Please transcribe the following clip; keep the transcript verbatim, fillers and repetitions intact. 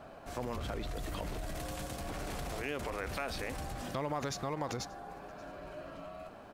¿Cómo nos ha visto este hijo? Ha venido por detrás, ¿eh? No lo mates, no lo mates.